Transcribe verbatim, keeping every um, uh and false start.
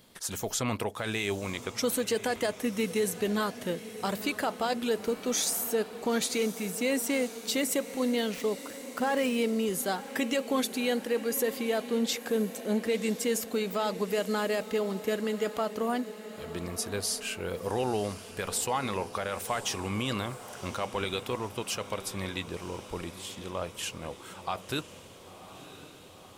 Să le focusăm într-o calee unică. Și o societate atât de dezbinată ar fi capabilă totuși să conștientizeze ce se pune în joc, care e miza, cât de conștient trebuie să fie atunci când încredințezi cuiva guvernarea pe un termen de patru ani? Bineînțeles, și rolul persoanelor care ar face lumină în capul alegătorilor totuși aparține liderilor politici de la Chișinău. Atât